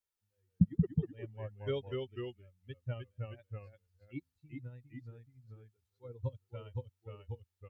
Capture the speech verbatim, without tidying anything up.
landmark built, built, built in Midtown, Midtown, eighteen ninety-nine. Quite a long time.